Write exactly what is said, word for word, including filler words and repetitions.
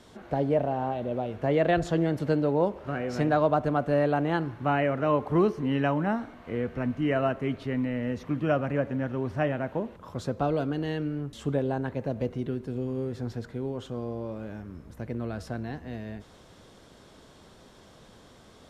Tailerra ere bai. Tailerrean soinu entzuten dugu, bai, bai. Zein dago bate-bate lanean? Bai, hor dago Cruz, nire launa, e, plantilla bat eitzen e, eskultura barri baten behar dugu zailarako. Jose Pablo, hemen zure lanak eta beti iruditu izan zaizkigu, oso, ez dakit nola esan, eh? E,